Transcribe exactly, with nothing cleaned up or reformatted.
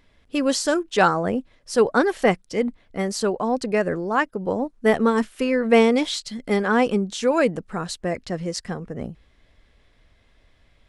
He was so jolly, so unaffected, and so altogether likable that my fear vanished, and I enjoyed the prospect of his company.